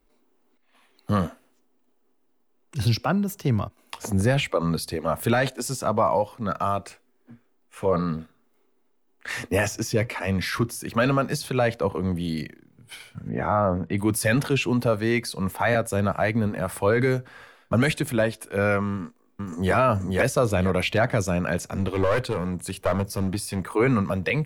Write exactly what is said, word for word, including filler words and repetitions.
Hm. Das ist ein spannendes Thema. Das ist ein sehr spannendes Thema. Vielleicht ist es aber auch eine Art von... Ja, es ist ja kein Schutz. Ich meine, man ist vielleicht auch irgendwie ja, egozentrisch unterwegs und feiert seine eigenen Erfolge. Man möchte vielleicht ähm, ja, besser sein oder stärker sein als andere Leute und sich damit so ein bisschen krönen. Und man denkt